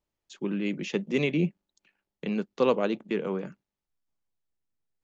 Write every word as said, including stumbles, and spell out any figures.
واللي بيشدني ليه إن الطلب عليه كبير أوي يعني.